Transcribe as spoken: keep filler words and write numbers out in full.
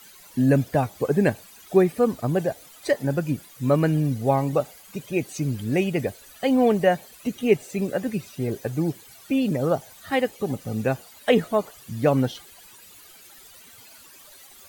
ꯂꯝꯇꯥꯛꯄ ꯑꯗꯨꯅ ꯀꯣꯏꯐꯝ ꯑꯃꯗ ꯆꯠꯅꯕꯒꯤ ꯃꯃꯜ ꯋꯥꯡꯕ ꯇꯤꯀꯦꯠꯁꯤꯡ ꯂꯩꯔꯒ ꯑꯩꯉꯣꯟꯗ ꯇꯤꯀꯦꯠꯁꯤꯡ ꯑꯗꯨꯒꯤ ꯁꯦꯜ ꯑꯗꯨ ꯄꯤꯅꯕ ꯍꯥꯏꯔꯛꯄ ꯃꯇꯝꯗ ꯑꯩꯍꯥꯛ ꯌꯥꯝꯅ